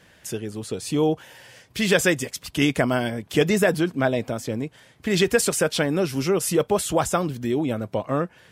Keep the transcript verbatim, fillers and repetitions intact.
ces réseaux sociaux. Puis j'essaie d'y expliquer comment qu'il y a des adultes mal intentionnés. Puis j'étais sur cette chaîne-là, je vous jure, s'il y a pas soixante vidéos, il y en a pas un